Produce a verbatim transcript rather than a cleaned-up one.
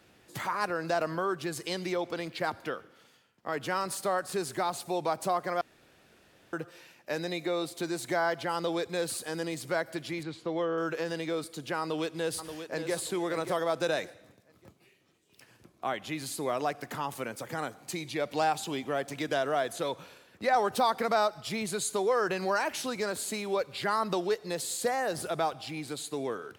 pattern that emerges in the opening chapter. All right, John starts his gospel by talking about the Word, and then he goes to this guy, John the Witness, and then he's back to Jesus the Word, and then he goes to John the Witness, John the Witness and guess who we're going to talk about today? All right, Jesus the Word. I like the confidence. I kind of teed you up last week, right, to get that right. So, yeah, we're talking about Jesus the Word, and we're actually going to see what John the Witness says about Jesus the Word.